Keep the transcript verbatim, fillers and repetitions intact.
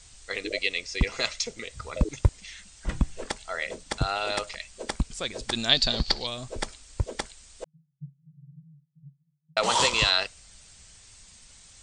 right in the beginning, so you don't have to make one. Alright, uh, okay. It's like it's been nighttime for a while. That one thing, yeah.